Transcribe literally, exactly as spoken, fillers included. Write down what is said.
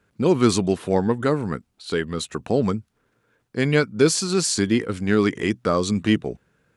no visible form of government, save Mister Pullman. And yet this is a city of nearly eight thousand people.